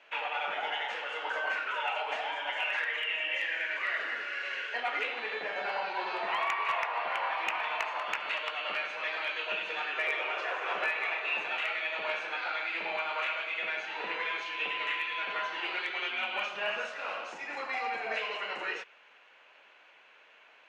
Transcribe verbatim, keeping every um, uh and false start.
And I think when they did that, I want to go to the top. Let's go. See the way we on in the middle of the race.